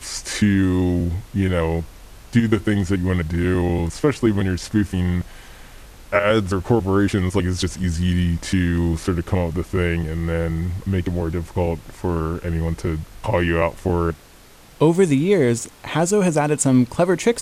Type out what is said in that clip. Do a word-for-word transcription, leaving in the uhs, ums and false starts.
to, you know, do the things that you want to do, especially when you're spoofing ads or corporations. Like, it's just easy to sort of come up with a thing and then make it more difficult for anyone to call you out for it. Over the years, Hazo has added some clever tricks